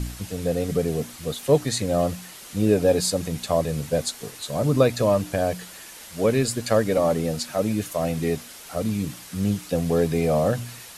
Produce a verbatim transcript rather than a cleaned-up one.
something that anybody was focusing on, neither that is something taught in the vet school. So I would like to unpack, what is the target audience? How do you find it? How do you meet them where they are?